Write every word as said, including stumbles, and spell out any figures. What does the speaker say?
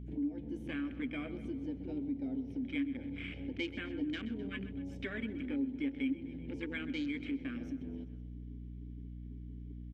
north to south, regardless of zip code, regardless of gender. But they found the number one starting to go dipping was around the year two thousand.